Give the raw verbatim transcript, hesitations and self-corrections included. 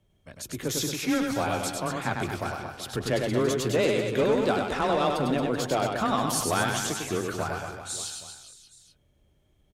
Because secure clouds are happy clouds. Protect yours today at go dot palo alto networks dot com slash secure clouds.